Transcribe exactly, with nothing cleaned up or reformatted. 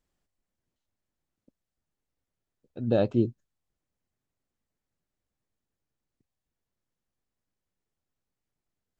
ده اكيد.